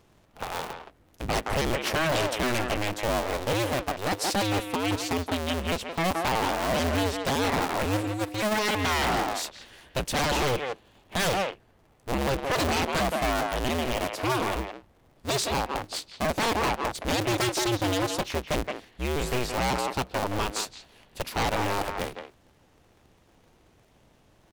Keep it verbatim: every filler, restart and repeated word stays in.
It's prematurely turning him into a believer, but let's say you find something in his profile or in his data or even with your eyeballs that tells you, hey, when we put it out there for an inning at a time, this happens, or that happens. Maybe that's something else that you can use these last couple of months to try to navigate.